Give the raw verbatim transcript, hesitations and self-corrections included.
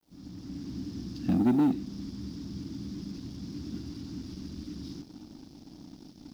Have a good night.